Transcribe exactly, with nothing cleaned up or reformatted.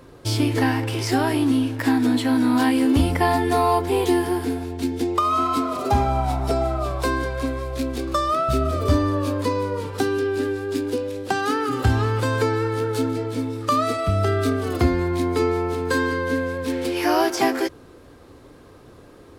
石垣沿いに彼女の歩みが伸びる。